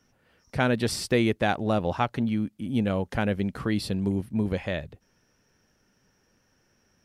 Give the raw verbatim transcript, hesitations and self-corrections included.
kind of just stay at that level? How can you, you know, kind of increase and move move ahead?